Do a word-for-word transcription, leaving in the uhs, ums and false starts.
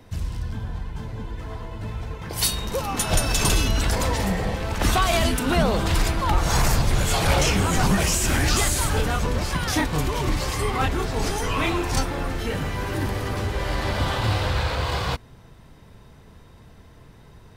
Fire at will. Triple kill. Quadruple quintuple kill.